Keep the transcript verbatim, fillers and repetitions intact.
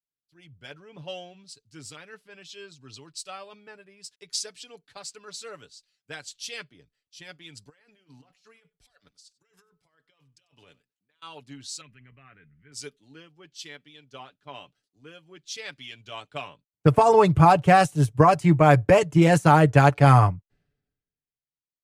Three-bedroom homes, designer finishes, resort-style amenities, exceptional customer service. That's Champion. Champion's brand new luxury apartments. River Park of Dublin. Now do something about it. Visit live with champion dot com. live with champion dot com. The following podcast is brought to you by bet D S I dot com.